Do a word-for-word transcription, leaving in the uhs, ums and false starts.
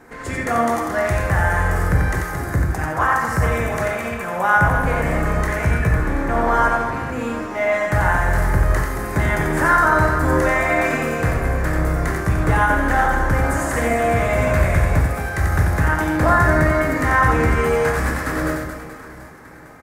You don't play nice. Now why you stay away? No, I don't get in the way. No, I don't be needing advice. Every time I look away, you got nothing to say. Got me wondering how it is.